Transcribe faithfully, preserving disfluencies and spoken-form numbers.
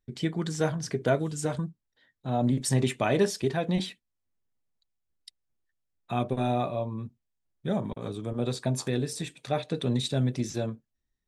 Es gibt hier gute Sachen, es gibt da gute Sachen. Am liebsten hätte ich beides, geht halt nicht. Aber ähm, ja, also wenn man das ganz realistisch betrachtet und nicht dann mit diesem